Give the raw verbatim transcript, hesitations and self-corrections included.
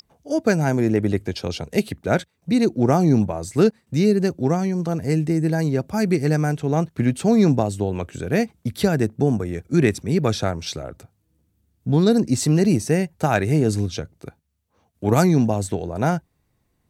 Oppenheimer ile birlikte çalışan ekipler, biri uranyum bazlı, diğeri de uranyumdan elde edilen yapay bir element olan plütonyum bazlı olmak üzere iki adet bombayı üretmeyi başarmışlardı. Bunların isimleri ise tarihe yazılacaktı. Uranyum bazlı olana